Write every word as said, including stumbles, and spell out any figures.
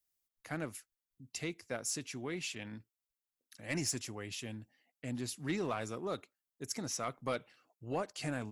kind of take that situation, any situation, and just realize that, look, it's going to suck, but what can I